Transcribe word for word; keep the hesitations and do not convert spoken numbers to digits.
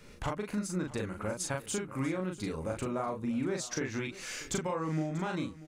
Republicans and the Democrats have to agree on a deal that will allow the U S Treasury to borrow more money.